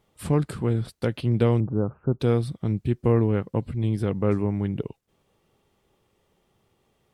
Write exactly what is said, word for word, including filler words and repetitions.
Folk were taking down their shutters and people were opening their ballroom windows.